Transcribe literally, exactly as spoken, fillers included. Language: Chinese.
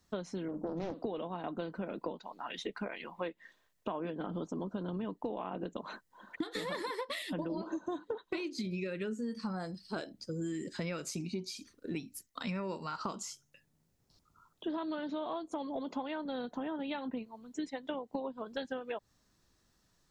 测试如果没有过的话，要跟客人沟通，然后有些客人也会抱怨啊，说怎么可能没有过啊这种。很我可以举一个就是他们很就是很有情绪起伏的例子嘛，因为我蛮好奇的。就他们说哦，我们同样的同样的样品，我们之前都有过，为什么这次没有？